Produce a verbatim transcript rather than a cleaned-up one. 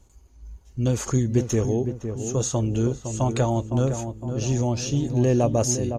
neuf rue Bettéraud, soixante-deux, cent quarante-neuf, Givenchy-lès-la-Bassée